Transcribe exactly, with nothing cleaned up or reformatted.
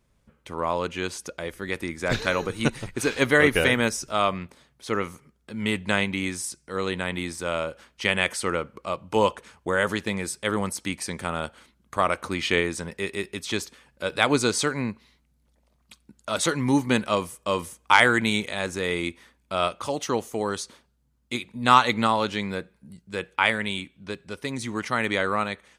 I forget the exact title, but he it's a, a very okay. famous um, sort of mid nineties, early nineties uh, Gen X sort of uh, book where everything is everyone speaks in kind of product cliches, and it, it, it's just uh, that was a certain a certain movement of of irony as a uh, cultural force, it, not acknowledging that that irony, that the things you were trying to be ironic,